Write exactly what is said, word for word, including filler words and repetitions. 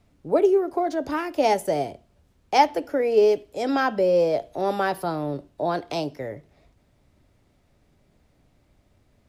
Where do you record your podcast at? At the crib, in my bed, on my phone, on Anchor.